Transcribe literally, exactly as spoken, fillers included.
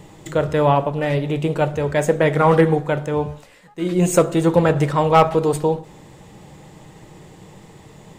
करते हो, आप अपने एडिटिंग करते हो, कैसे बैकग्राउंड रिमूव करते हो, तो इन सब चीज़ों को मैं दिखाऊंगा आपको दोस्तों।